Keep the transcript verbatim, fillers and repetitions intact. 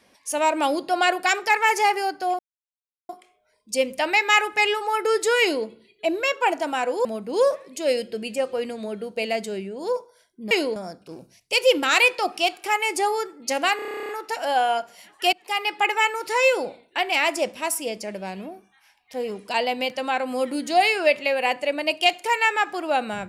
સવારમાં હું તો મારું કામ કરવા જ આવ્યો હતો. જેમ તમે મારું પહેલું મોઢું જોયું એમ મેં પણ તમારું મોઢું જોયું હતું. બીજા કોઈનું મોઢું પહેલાં જોયું નહોતું. તેથી મારે તો કેદખાને જવું જવાનું કેદખાને પડવાનું થયું અને આજે ફાંસીએ ચડવાનું થયું. કાલે મેં તમારું મોઢું જોયું એટલે રાત્રે મને કેદખાનામાં પૂરવામાં આવ્યું.